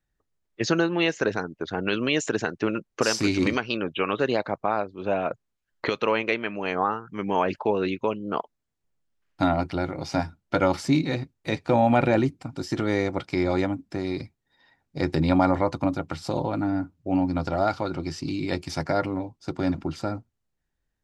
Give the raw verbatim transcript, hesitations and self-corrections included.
Eso no es muy estresante, o sea, no es muy estresante. Un- por ejemplo, yo me Sí, imagino, yo no sería capaz, o sea, que otro venga y me mueva, me mueva el código, no. ah, claro, o sea, pero sí es, es como más realista, te sirve porque obviamente he tenido malos ratos con otras personas, uno que no trabaja, otro que sí, hay que sacarlo, se pueden expulsar.